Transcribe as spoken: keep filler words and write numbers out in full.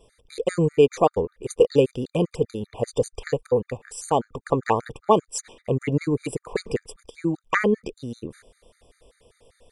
She in big trouble if the Lady Entity has just telephoned her son to come down at once and renew his acquaintance with you and Eve.